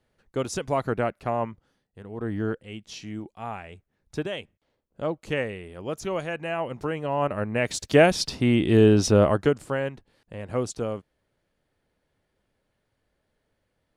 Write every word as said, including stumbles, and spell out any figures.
Go to scent blocker dot com and order your H U I today. Okay, let's go ahead now and bring on our next guest. He is uh, our good friend and host of